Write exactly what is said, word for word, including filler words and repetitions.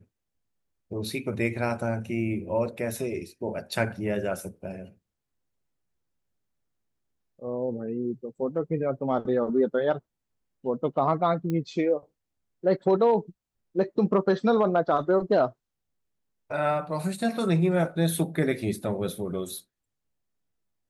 तो उसी को देख रहा था कि और कैसे इसको अच्छा किया जा सकता है। ओ भाई, तो फोटो खींचना तुम्हारी हॉबी है तो यार फोटो कहाँ कहाँ की खींची हो? लाइक फोटो, लाइक तुम प्रोफेशनल बनना चाहते हो क्या? प्रोफेशनल तो नहीं, मैं अपने सुख के लिए खींचता हूँ बस फोटोज।